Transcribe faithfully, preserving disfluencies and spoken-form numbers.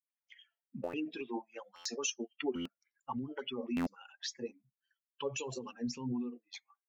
Va introduir en la seva escultura, amb un naturalisme extrem, tots els elements del modernisme.